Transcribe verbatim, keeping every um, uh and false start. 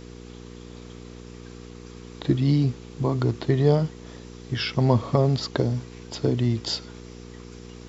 три богатыря и шамаханская царица